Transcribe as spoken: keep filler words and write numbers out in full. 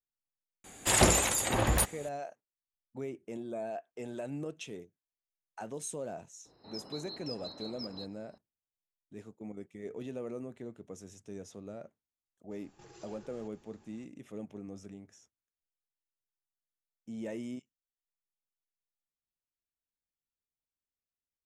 Era, güey, en la, en la noche, a dos horas, después de que lo batió en la mañana, le dijo como de que, oye, la verdad no quiero que pases este día sola, güey, aguántame, voy por ti, y fueron por unos drinks. Y ahí,